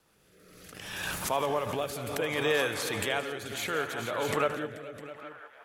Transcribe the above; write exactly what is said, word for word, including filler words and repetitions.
Father, what a blessed thing it is to gather as a church and to open up your